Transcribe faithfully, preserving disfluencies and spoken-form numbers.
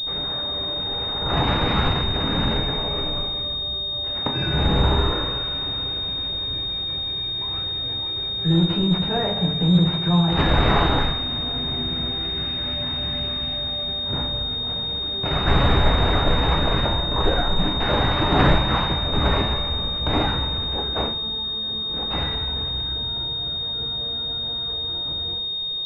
Blue team's turret has been destroyed.